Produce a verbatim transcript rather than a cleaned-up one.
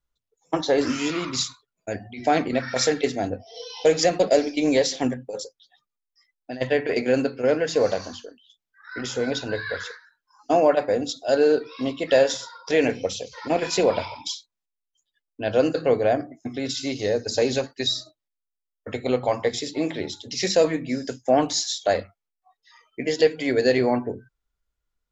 font size usually is uh, defined in a percentage manner. For example, I'll be giving yes one hundred percent. When I try to run the program, let's see what happens. It is showing us one hundred percent. Now what happens? I'll make it as three hundred percent. Now let's see what happens. When I run the program, you can please see here the size of this particular context is increased. This is how you give the font style. It is left to you whether you want to